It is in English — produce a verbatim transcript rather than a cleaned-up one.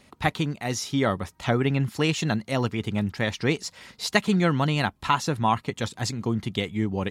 Picking is here with towering inflation and elevating interest rates. Sticking your money in a passive market just isn't going to get you what it